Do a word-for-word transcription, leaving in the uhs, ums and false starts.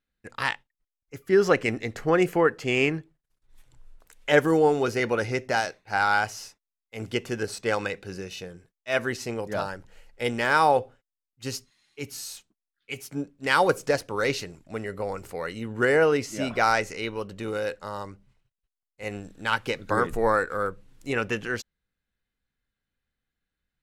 I it feels like in, in twenty fourteen, everyone was able to hit that pass and get to the stalemate position every single yeah. time. And now just it's it's now it's desperation when you're going for it. You rarely see yeah. guys able to do it um, and not get burnt Agreed. for it, or you know, there's